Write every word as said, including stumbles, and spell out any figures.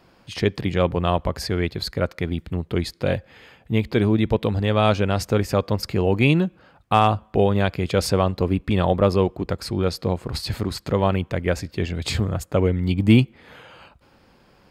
šetriť, alebo naopak si ho viete v skratke vypnúť, to isté. Niektorých ľudí potom hnevá, že nastavili sa automatický login a po nejakej čase vám to vypí na obrazovku, tak sú ľudia z toho proste frustrovaní, tak ja si tiež väčšinu nastavujem nikdy.